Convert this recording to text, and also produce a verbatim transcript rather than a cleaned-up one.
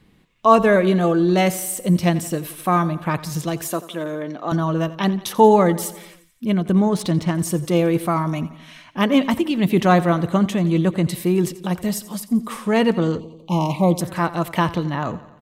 other, you know, less intensive farming practices like suckler and, and all of that, and towards, you know, the most intensive dairy farming. And I think even if you drive around the country and you look into fields, like there's incredible uh, herds of, ca- of cattle now.